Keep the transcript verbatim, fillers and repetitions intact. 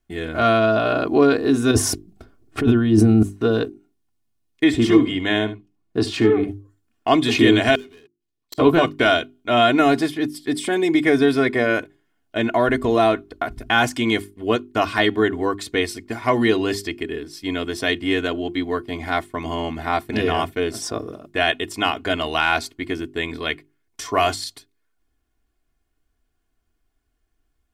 Yeah. Uh, what is this for the reasons that it's people... chuggy, man. It's chuggy. I'm just chuggy. getting ahead of it. So okay. fuck that. Uh, no, it's just it's it's trending because there's like a an article out asking if what the hybrid workspace, like how realistic it is. You know, this idea that we'll be working half from home, half in yeah, an office. I saw that. That it's not gonna last because of things like trust.